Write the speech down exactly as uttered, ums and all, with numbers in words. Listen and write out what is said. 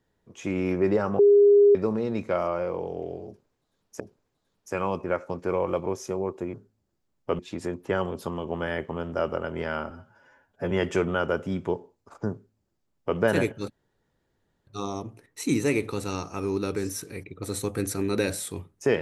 Ci vediamo domenica, eh, o se, se no ti racconterò la prossima volta che ci sentiamo, insomma, com'è com'è andata la mia, la mia giornata tipo. Va Sai che bene? cosa? Sì, sai che cosa avevo da pensare, che cosa sto pensando adesso? Sì.